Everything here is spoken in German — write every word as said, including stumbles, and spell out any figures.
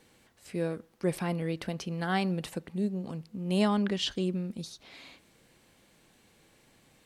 für Refinery neunundzwanzig mit Vergnügen und Neon geschrieben. Ich